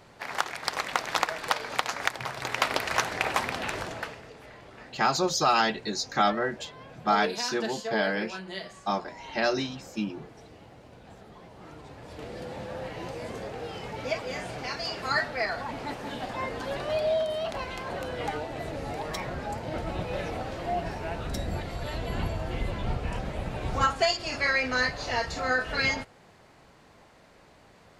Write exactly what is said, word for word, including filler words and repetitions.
Castleside is covered by the civil parish of Hellyfield. It is heavy hardware. Well, thank you very much uh, to our friends.